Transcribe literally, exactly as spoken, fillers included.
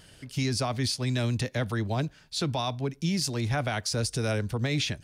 He is obviously known to everyone, so Bob would easily have access to that information.